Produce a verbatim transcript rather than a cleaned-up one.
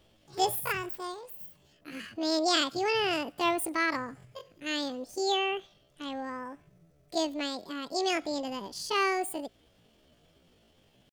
This sponsors. Uh, man, yeah, if you want to throw us a bottle, I am here. I will give my uh, email at the end of the show so that